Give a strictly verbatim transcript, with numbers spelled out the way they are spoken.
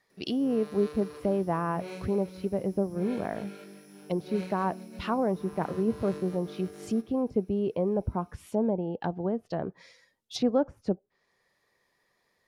Eve, we could say that Queen of Sheba is a ruler, and she's got power and she's got resources, and she's seeking to be in the proximity of wisdom. She looks to